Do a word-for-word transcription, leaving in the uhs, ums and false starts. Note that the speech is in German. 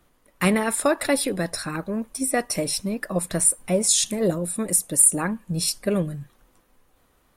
Eine erfolgreiche Übertragung dieser Technik auf das Eisschnelllaufen ist bislang nicht gelungen.